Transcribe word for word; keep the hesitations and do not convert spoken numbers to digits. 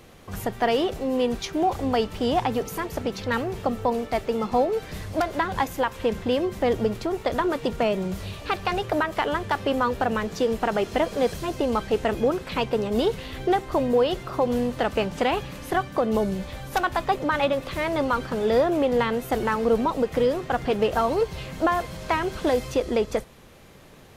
สตรีมินชั่วไม่เพียอายุสามสิบปีน้ำกำปงแต่ติงมาหงบรรดาไอสลับเพลียมเพลียมเป็นบินจุนเตอดัมมาติเป็นเหตุการณ์นี้กำบังการล้างกับปีมองประมาณเชียงประใบเปรกในทั้งตีมาเพย์ประบุนใครกันอย่างนี้เนื้อพงมุ้ยคมตระเปียงเจรสระกลมุมสมัติตะกิจบานไอเดินท่าเนื้อมองขังเลื้อมินลานสันดาวรูมอกมือเครื่องประเภทเบองแบบตามเพลย์เจ็ดเลยจัด